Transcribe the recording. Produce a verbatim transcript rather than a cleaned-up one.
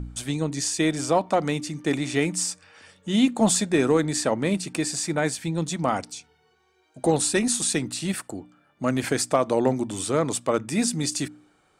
vinham de seres altamente inteligentes e considerou inicialmente que esses sinais vinham de Marte. O consenso científico, manifestado ao longo dos anos para desmistificar